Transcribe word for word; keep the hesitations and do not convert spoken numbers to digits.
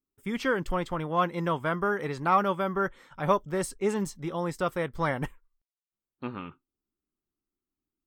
future in twenty twenty-one in November. It is now November. I hope this isn't the only stuff they had planned. Mm-hmm.